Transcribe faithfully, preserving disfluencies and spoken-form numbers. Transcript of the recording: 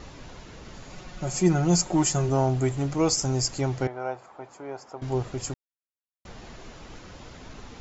Афина, мне скучно дома быть, не просто ни с кем поиграть. Хочу я с тобой, хочу